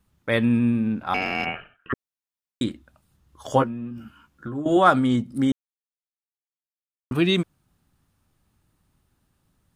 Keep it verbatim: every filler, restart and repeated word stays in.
เป็นคนรู้ว่ามีมีพื้นที่